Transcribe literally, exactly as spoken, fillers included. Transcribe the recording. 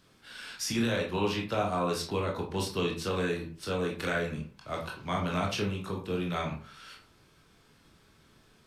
Sýria je dôležitá, ale skôr ako postoj celej, celej krajiny. Ak máme náčelníkov, ktorí nám